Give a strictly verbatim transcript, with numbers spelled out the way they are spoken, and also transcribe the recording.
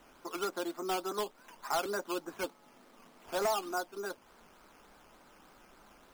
ጉዕዞ ተሪፍና ዘሎ ሓርነት ወድሰብ ሰላም ናጽነት